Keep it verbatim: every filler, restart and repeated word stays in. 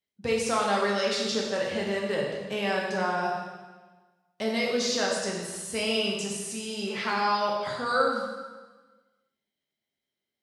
based on a relationship that had ended. And, uh, and it was just insane to see how her